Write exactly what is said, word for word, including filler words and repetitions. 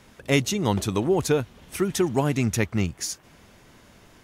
edging onto the water through to riding techniques.